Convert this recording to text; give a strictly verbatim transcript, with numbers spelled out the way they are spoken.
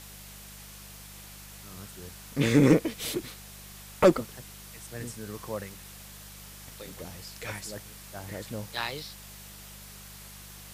Oh, that's weird. Oh god. It's minutes into the recording. Wait, guys, guys, guys, guys, no. Guys.